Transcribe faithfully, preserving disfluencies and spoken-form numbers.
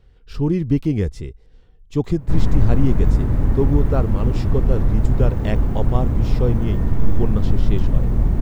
শরীর বেঁকে গেছে, চোখের দৃষ্টি হারিয়ে গেছে, তবুও তার মানসিকতার ঋজুতার এক অপার বিস্ময় নিয়েই উপন্যাসের শেষ হয়।